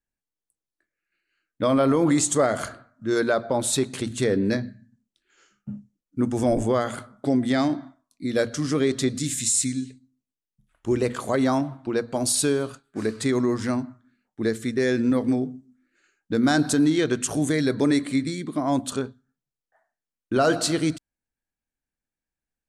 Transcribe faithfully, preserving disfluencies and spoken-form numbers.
Dans la longue histoire de la pensée chrétienne, nous pouvons voir combien il a toujours été difficile pour les croyants, pour les penseurs, pour les théologiens, pour les fidèles normaux, de maintenir, de trouver le bon équilibre entre l'altérité